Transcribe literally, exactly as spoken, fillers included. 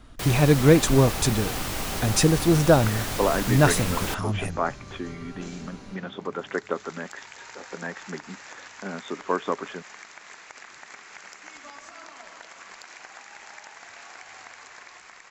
He had a great work to do. Until it was done, well, nothing could harm him. Back to the municipal district at the next at the next meeting. Uh, so the first opportunity.